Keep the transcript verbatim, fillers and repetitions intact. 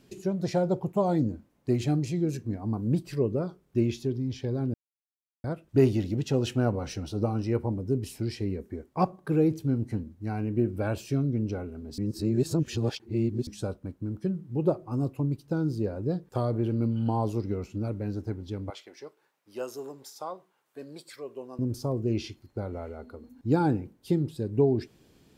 Dışarıda kutu aynı. Değişen bir şey gözükmüyor ama mikroda değiştirdiğin şeyler neler? Beygir gibi çalışmaya başlıyor. Mesela daha önce yapamadığı bir sürü şey yapıyor. Upgrade mümkün. Yani bir versiyon güncellemesi. Yükseltmek mümkün. Bu da anatomikten ziyade, tabirimi mazur görsünler, benzetebileceğim başka bir şey yok. Yazılımsal ve mikro donanımsal değişikliklerle alakalı. Yani kimse doğuş